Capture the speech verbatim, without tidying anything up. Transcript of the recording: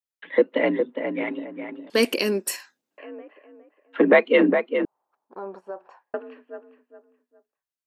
حته ان يعني يعني باك اند في الباك اند باك اند اه بالظبط.